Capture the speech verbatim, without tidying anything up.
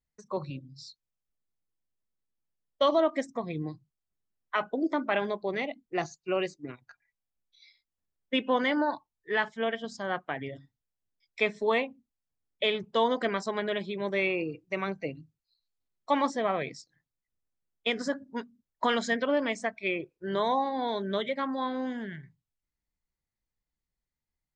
Escogimos. Todo lo que escogimos apuntan para uno poner las flores blancas. Si ponemos las flores rosada pálida, que fue el tono que más o menos elegimos de, de mantel, ¿cómo se va a ver eso? Entonces, mm, con los centros de mesa que no, no llegamos a un,